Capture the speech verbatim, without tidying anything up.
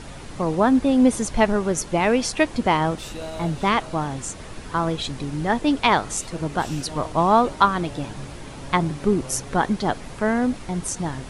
For one thing Missus Pepper was very strict about, and that was Polly should do nothing else till the buttons were all on again, and the boots buttoned up firm and snug.